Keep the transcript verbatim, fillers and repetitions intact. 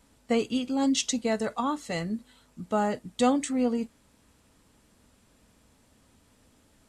They eat lunch together often, but don't really